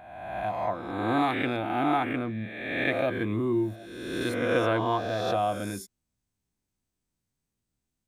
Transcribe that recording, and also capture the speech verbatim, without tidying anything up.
I'm not gonna, I'm not gonna pick up and move just because I want that job and it's